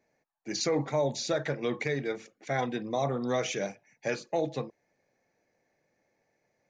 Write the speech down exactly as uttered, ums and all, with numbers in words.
The so-called second locative found in modern Russia has ultimately